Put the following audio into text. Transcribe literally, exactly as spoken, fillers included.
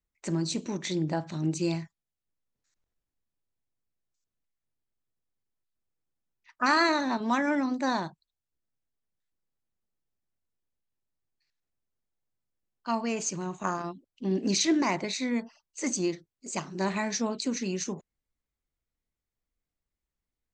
怎么去布置你的房间啊？毛茸茸的啊，我也喜欢花。嗯，你是买的是自己养的，还是说就是一束